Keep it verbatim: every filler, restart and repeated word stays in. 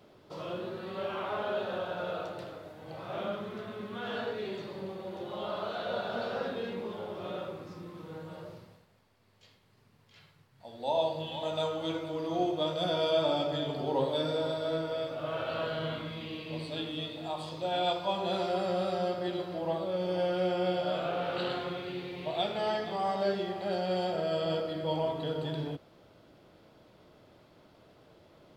اللهم نور قلوبنا بالقرآن وزين أخلاقنا بالقرآن وأنعم علينا ببركة